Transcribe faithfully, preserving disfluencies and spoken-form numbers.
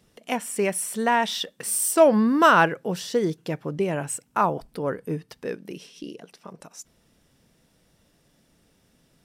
se slash sommar och kika på deras outdoor-utbud. Det är helt fantastiskt.